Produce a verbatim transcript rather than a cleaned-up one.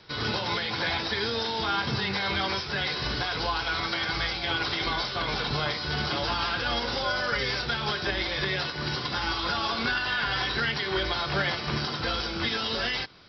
Won't make that do. I think I'm gonna stay. That's why I'm a man. I ain't got a few more songs to play. No, I don't worry about what day it is. Out all night drinking with my friends. Doesn't feel late.